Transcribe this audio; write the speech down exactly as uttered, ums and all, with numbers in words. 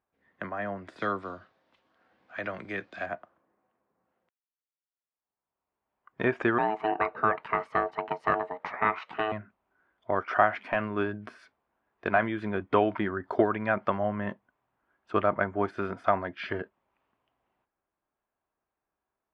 in my own server. I don't get that. If they really think my podcast sounds like it sounds of a trash can or trash can lids, then I'm using Adobe Recording at the moment so that my voice doesn't sound like shit.